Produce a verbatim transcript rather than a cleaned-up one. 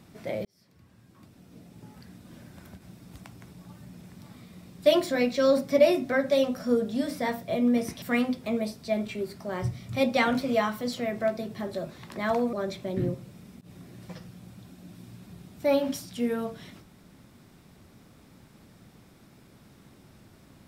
days. Thanks, Rachel. Today's birthday include Yusuf and Miss Frank and Miss Gentry's class. Head down to the office for a birthday pencil. Now we'll lunch menu. Thanks, Drew.